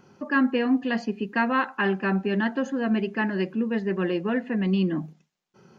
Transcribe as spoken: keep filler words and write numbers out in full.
El campeón clasificaba al Campeonato Sudamericano de Clubes de Voleibol Femenino.